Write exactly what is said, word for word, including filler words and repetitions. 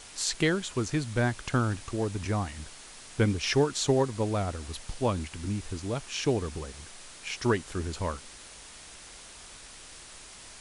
Scarce was his back turned toward the giant, than the short sword of the latter was plunged beneath his left shoulder blade, straight through his heart.